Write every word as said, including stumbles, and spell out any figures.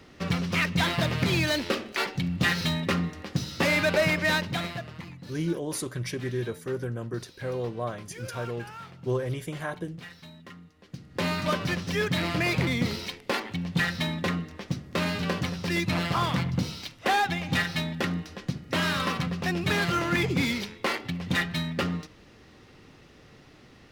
Lee also contributed a further number to Parallel Lines entitled Will Anything Happen? What did you do to me? Deep heart, heavy, down in misery.